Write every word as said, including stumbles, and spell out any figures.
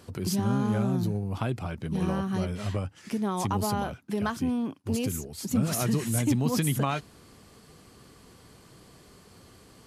ist, ja. Ne? Ja, so halb halb im ja, Urlaub. Halb. Weil, aber genau, sie musste aber mal. wir ja, machen sie musste los. Sie ne? musste, also nein, sie, sie musste, musste nicht mal.